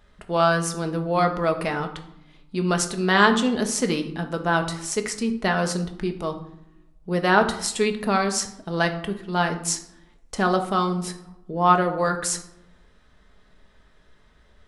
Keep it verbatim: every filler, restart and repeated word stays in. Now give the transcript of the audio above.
It was when the war broke out. You must imagine a city of about sixty thousand people, without streetcars, electric lights, telephones, waterworks.